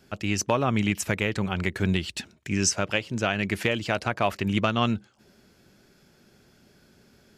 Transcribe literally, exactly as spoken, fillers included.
hat die Hisbollah-Miliz Vergeltung angekündigt. Dieses Verbrechen sei eine gefährliche Attacke auf den Libanon